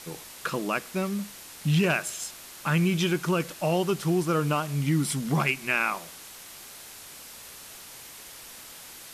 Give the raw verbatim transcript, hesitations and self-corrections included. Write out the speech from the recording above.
Collect them? Yes! I need you to collect all the tools that are not in use right now.